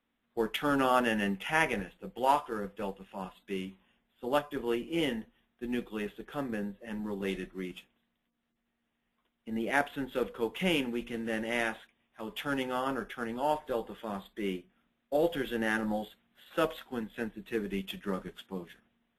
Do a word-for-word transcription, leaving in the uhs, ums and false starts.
or turn on an antagonist, a blocker of delta P H O S B, selectively in the nucleus accumbens and related regions. In the absence of cocaine, we can then ask how turning on or turning off delta P H O S B alters an animal's subsequent sensitivity to drug exposure.